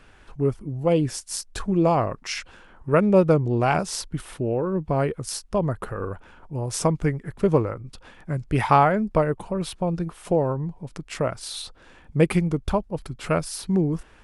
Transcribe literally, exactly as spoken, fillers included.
with waists too large. Render them less before by a stomacher or something equivalent, and behind by a corresponding form of the tress, making the top of the tress smooth